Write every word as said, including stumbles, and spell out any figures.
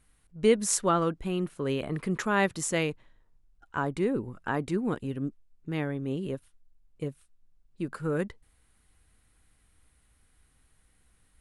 Bibbs swallowed painfully and contrived to say, I do. I do want you to marry me if, if you could.